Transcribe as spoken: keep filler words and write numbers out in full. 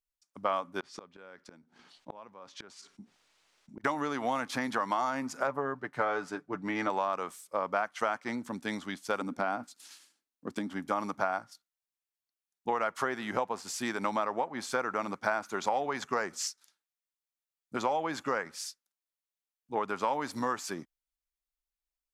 about this subject, and a lot of us just, we don't really want to change our minds ever because it would mean a lot of uh, backtracking from things we've said in the past or things we've done in the past. Lord, I pray that you help us to see that no matter what we've said or done in the past, there's always grace. There's always grace. Lord, there's always mercy.